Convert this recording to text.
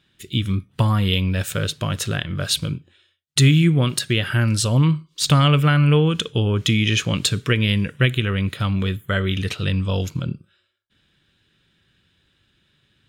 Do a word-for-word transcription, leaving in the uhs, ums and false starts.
even buying their first buy-to-let investment. Do you want to be a hands-on style of landlord, or do you just want to bring in regular income with very little involvement?